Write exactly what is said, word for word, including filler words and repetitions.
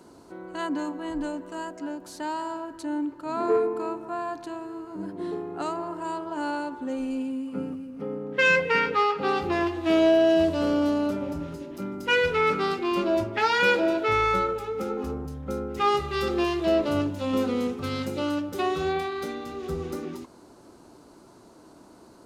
And a window that looks out on Corcovado, oh how lovely.